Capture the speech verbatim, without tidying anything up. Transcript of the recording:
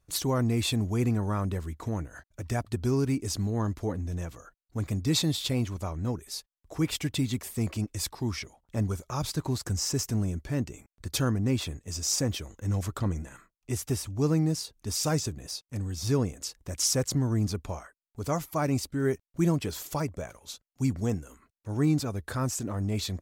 To our nation waiting around every corner, adaptability is more important than ever. When conditions change without notice, quick strategic thinking is crucial. And with obstacles consistently impending, determination is essential in overcoming them. It's this willingness, decisiveness, and resilience that sets Marines apart. With our fighting spirit, we don't just fight battles, we win them. Marines are the constant our nation